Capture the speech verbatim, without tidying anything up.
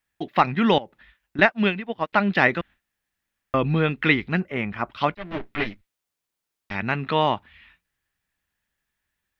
ฝั่งยุโรปและเมืองที่พวกเขาตั้งใจก็เออเมืองกรีกนั่นเองครับเขาจะบุกกรีกแต่นั่นก็